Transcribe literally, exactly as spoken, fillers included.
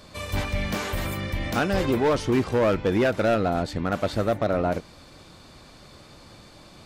Ana llevó a su hijo al pediatra la semana pasada para la